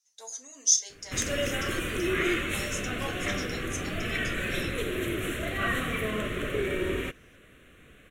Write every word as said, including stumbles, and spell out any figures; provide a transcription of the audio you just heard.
Doch nun schlägt der stellvertretende Bürgermeister plötzlich ganz andere Töne an.